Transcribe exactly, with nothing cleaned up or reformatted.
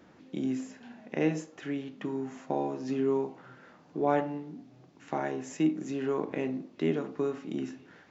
IS S three two four Zero one five six Zero and Date of birth IS